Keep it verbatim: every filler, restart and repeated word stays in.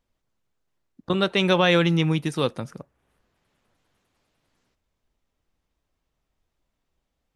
どんな点がバイオリンに向いてそうだったんですか？